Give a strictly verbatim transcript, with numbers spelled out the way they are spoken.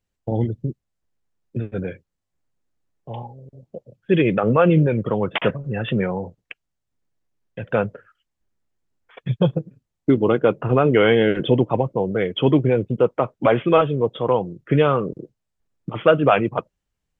어, 근데, 진- 네네. 어, 확실히 낭만 있는 그런 걸 진짜 많이 하시네요. 약간, 그 뭐랄까, 다낭 여행을 저도 가봤었는데, 저도 그냥 진짜 딱 말씀하신 것처럼, 그냥 마사지 많이 받고,